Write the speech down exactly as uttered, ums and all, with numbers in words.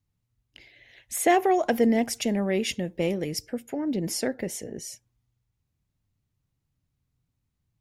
Several of the next generation of Baileys performed in circuses.